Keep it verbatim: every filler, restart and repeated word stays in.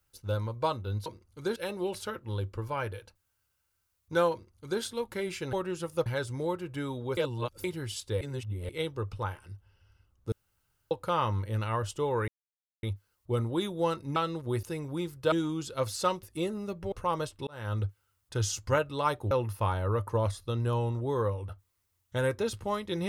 them abundance, this and will certainly provide it. Now, this location orders of the has more to do with a later stay in the Abra plan. The will come in our story when we want none with thing we've done news of something in the promised land to spread like wildfire across the known world. And at this point in